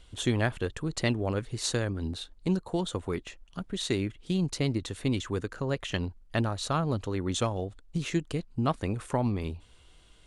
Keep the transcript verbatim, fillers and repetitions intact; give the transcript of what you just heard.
soon after to attend one of his sermons, in the course of which I perceived he intended to finish with a collection, and I silently resolved he should get nothing from me.